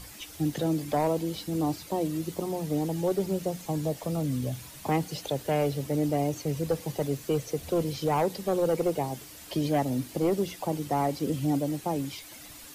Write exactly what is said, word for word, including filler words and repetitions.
entrando dólares no nosso país e promovendo a modernização da economia. Com essa estratégia, o B N D E S ajuda a fortalecer setores de alto valor agregado, que geram empregos de qualidade e renda no país,